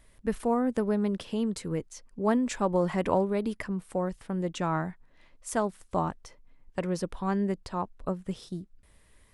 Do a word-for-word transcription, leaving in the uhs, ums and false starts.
Before the women came to it, one trouble had already come forth from the jar, self-thought, that was upon the top of the heap.